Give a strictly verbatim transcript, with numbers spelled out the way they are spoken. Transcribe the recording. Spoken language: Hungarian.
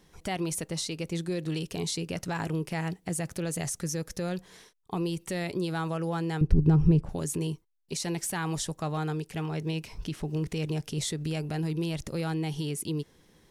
természetességet és gördülékenységet várunk el ezektől az eszközöktől, amit nyilvánvalóan nem tudnak még hozni. És ennek számos oka van, amikre majd még ki fogunk térni a későbbiekben, hogy miért olyan nehéz imi.